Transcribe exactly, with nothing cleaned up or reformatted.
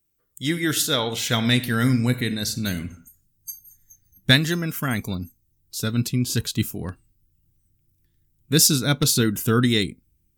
You yourselves shall make your own wickedness known. Benjamin Franklin, seventeen sixty-four. This is episode thirty-eight.